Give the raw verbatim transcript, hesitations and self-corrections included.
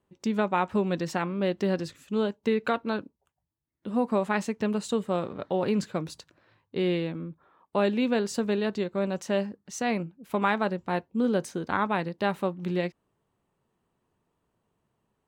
de var bare på med det samme med det her, det skal finde ud af. Det er godt, når H K var faktisk ikke dem, der stod for overenskomst. Øhm, og alligevel så vælger de at gå ind og tage sagen. For mig var det bare et midlertidigt arbejde, derfor ville jeg ikke